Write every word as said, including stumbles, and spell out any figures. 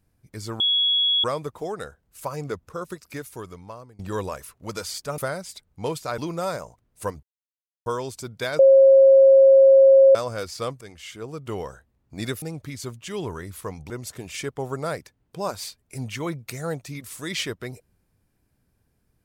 is around the corner. Find the perfect gift for the mom in your life with a stun fast, most I Blue Nile. From pearls to dazzle, Nile has something she'll adore. Need a fling piece of jewelry from Blims can ship overnight. Plus, enjoy guaranteed free shipping